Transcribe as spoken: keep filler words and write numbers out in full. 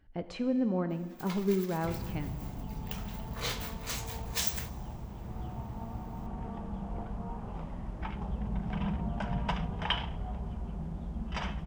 At two in the morning, a halloo roused Ken.